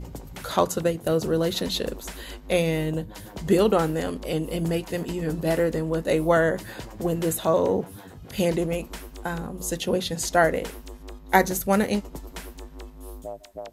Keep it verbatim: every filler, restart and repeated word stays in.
cultivate those relationships and build on them and, and make them even better than what they were when this whole pandemic um, situation started. I just want to